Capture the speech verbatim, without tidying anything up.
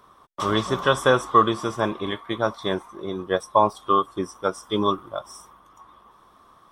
Receptor cells produces an electrical change in response to physical stimulus.